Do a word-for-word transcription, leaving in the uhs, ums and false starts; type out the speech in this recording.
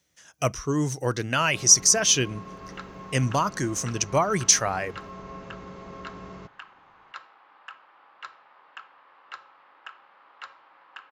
approve or deny his succession, M'Baku from the Jabari tribe